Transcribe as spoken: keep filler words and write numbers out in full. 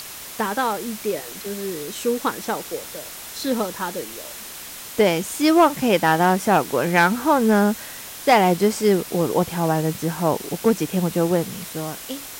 达到一点就是舒缓效果的适合它的油。对，希望可以达到效果。然后呢再来就是我我调完了之后，我过几天我就问你说，诶